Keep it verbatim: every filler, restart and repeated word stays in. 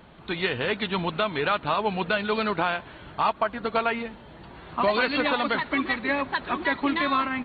तो ये है कि जो मुद्दा मेरा था वो मुद्दा इन लोगों ने उठाया। आप पार्टी तो कल आई है, कांग्रेस से सस्पेंड कर दिया, अब क्या खुल के बाहर आएंगे?